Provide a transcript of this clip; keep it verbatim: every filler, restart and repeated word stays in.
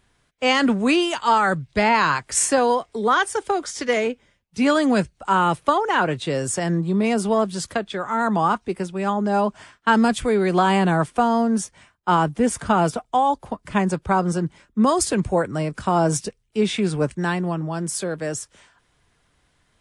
And we are back. So lots of folks today dealing with uh, phone outages, and you may as well have just cut your arm off because we all know how much we rely on our phones. Uh, this caused all qu- kinds of problems, and most importantly, it caused issues with nine one one service.